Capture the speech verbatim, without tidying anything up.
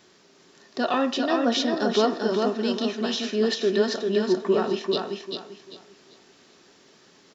The original version above will probably give much feels to those of you who grew up with it.